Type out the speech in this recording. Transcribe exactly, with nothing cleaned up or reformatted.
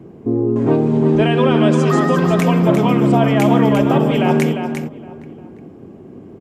tere tulemast siis Sportland kolm korda kolm sarja Võrumaa etapile.